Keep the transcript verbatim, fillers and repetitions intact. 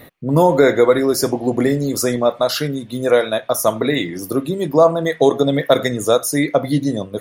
Многое говорилось об углублении взаимоотношений Генеральной Ассамблеи с другими главными органами Организации Объединенных